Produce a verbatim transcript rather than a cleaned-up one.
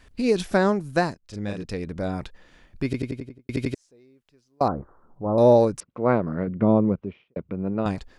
He had found that to meditate about, because it saved his life, while all its glamour had gone with the ship in the night.